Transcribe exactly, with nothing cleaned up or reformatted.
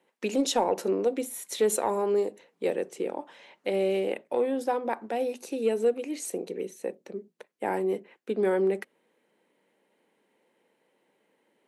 bilinçaltında bir stres anı yaratıyor. Eee, o yüzden be belki yazabilirsin gibi hissettim. Yani bilmiyorum ne